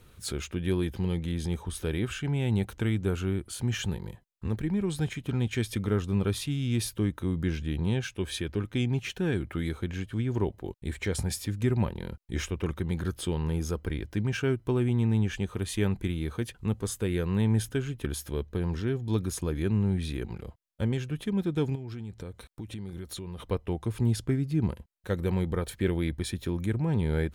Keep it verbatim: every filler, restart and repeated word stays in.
что делает многие из них устаревшими, а некоторые даже смешными. Например, у значительной части граждан России есть стойкое убеждение, что все только и мечтают уехать жить в Европу, и в частности в Германию, и что только миграционные запреты мешают половине нынешних россиян переехать на постоянное место жительства, ПМЖ, в благословенную землю. А между тем это давно уже не так. Пути миграционных потоков неисповедимы. Когда мой брат впервые посетил Германию, а это